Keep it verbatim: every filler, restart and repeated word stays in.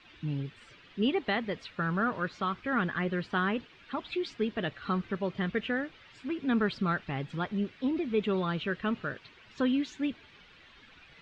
needs. Need a bed that's firmer or softer on either side? Helps you sleep at a comfortable temperature? Sleep Number smart beds let you individualize your comfort, so you sleep